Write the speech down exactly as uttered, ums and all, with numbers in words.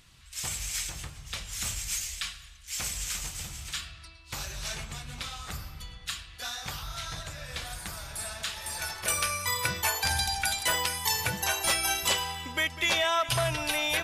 बिटिया बन्नी